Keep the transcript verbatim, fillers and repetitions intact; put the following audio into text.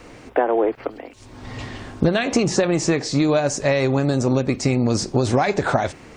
got away from me. The nineteen seventy-six U S A Women's Olympic team was, was right to cry.